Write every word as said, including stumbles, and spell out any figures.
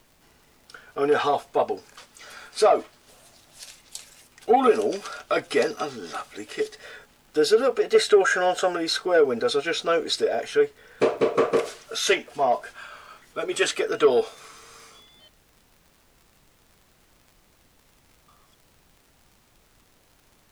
Only a half bubble. So, all in all, again, a lovely kit. There's a little bit of distortion on some of these square windows. I just noticed it actually. A sink mark. Let me just get the door.